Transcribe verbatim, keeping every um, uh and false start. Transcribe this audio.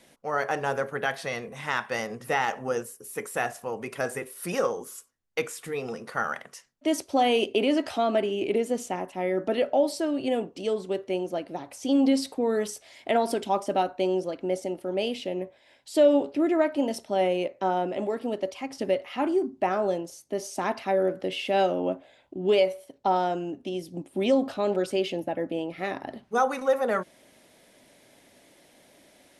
or another production happened that was successful because it feels extremely current. This play, it is a comedy, it is a satire, but it also, you know, deals with things like vaccine discourse and also talks about things like misinformation. So through directing this play um, and working with the text of it, how do you balance the satire of the show with um, these real conversations that are being had? Well, we live in a